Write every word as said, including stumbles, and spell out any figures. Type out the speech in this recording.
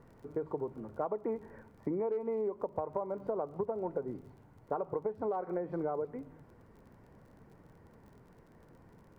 చేసుకోబోతున్నారు. కాబట్టి సింగరేణి యొక్క పర్ఫార్మెన్స్ చాలా అద్భుతంగా ఉంటుంది, చాలా ప్రొఫెషనల్ ఆర్గనైజేషన్ కాబట్టి